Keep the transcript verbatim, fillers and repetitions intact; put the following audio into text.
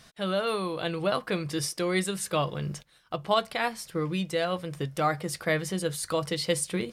Hello and welcome to Stories of Scotland, a podcast where we delve into the darkest crevices of Scottish history